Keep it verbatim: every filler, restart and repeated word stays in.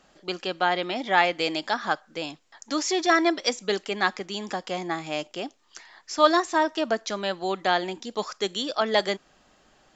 Bill के बारे में राय देने का हक दें। दूसरी जानिब इस बिल के नाक़दीन का कहना है कि सोलह साल के बच्चों में वोट डालने की पुख्तगी और लगन